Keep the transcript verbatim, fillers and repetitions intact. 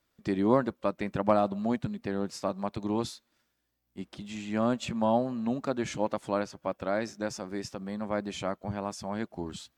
interior, o deputado tem trabalhado muito no interior do estado do Mato Grosso e que de antemão nunca deixou a Alta Floresta para trás e dessa vez também não vai deixar com relação ao recurso.